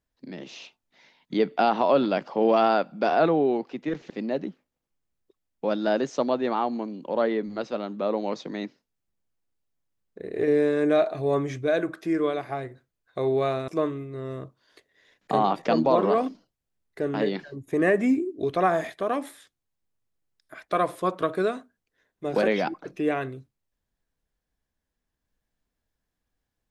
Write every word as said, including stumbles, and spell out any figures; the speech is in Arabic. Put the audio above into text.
ماشي. يبقى هقول لك، هو بقاله كتير في النادي ولا لسه ماضي معاهم من قريب، مثلا بقاله موسمين؟ إيه لا، هو مش بقاله كتير ولا حاجة. هو أصلا آه، كان اه كان أصلا بره. بره. كان ايوه. كان في نادي وطلع احترف. احترف فترة كده، ما خدش ورجع. وقت يعني.